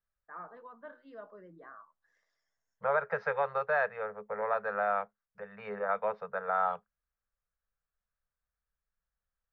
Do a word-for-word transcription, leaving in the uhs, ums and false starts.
Dai, quando arriva poi vediamo. Ma perché secondo te arriva quello là della, dell'I- la cosa della